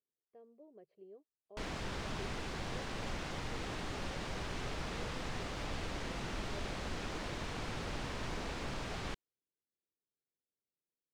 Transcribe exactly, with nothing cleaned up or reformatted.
तंबू मछलियों और